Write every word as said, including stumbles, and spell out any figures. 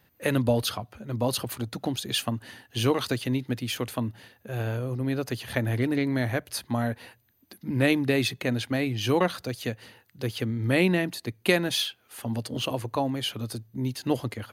En een boodschap. En een boodschap voor de toekomst is van zorg dat je niet met die soort van, uh, hoe noem je dat? Dat je geen herinnering meer hebt. Maar neem deze kennis mee. Zorg dat je, dat je meeneemt de kennis van wat ons overkomen is, zodat het niet nog een keer